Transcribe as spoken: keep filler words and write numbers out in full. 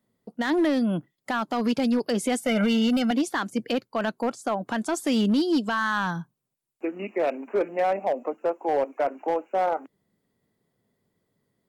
ครั้งหนึ่งกล่าวต่อวิทยุเอเชียเสรีในวันที่สามสิบเอ็ดกรกฎาคมสองพันยี่สิบสี่นี้ว่าจะมีการเคลื่อนย้ายของประชากรการก่อสร้าง